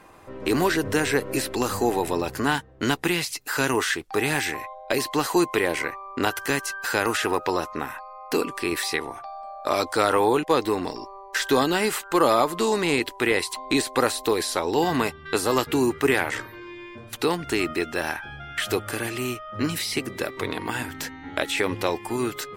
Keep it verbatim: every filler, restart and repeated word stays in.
И может даже из плохого волокна напрясть хорошей пряжи, а из плохой пряжи наткать хорошего полотна. Только и всего. А король подумал, что она и вправду умеет прясть из простой соломы золотую пряжу. В том-то и беда, что короли не всегда понимают, о чем толкуют